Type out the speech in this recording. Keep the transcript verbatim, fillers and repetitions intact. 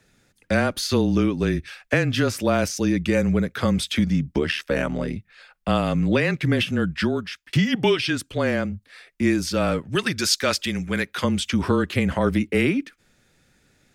Absolutely. And just lastly, again, when it comes to the Bush family, um, Land Commissioner George P. Bush's plan is uh, really disgusting when it comes to Hurricane Harvey aid.